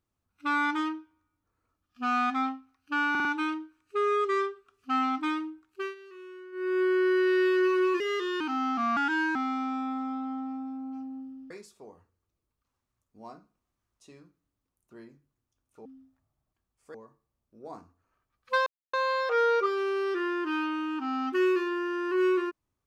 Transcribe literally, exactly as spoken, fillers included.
Raise four. One, two, three, four. Four, one.